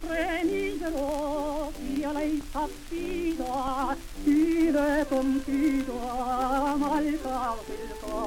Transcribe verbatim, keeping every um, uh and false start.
Remisero, io lei s'affida, si è compido, mal